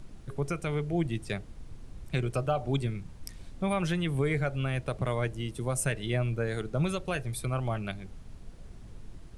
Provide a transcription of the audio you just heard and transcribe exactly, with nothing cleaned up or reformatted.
Вот это вы будете. Я говорю, тогда будем. Ну, вам же невыгодно это проводить, у вас аренда. Я говорю, да мы заплатим, все нормально.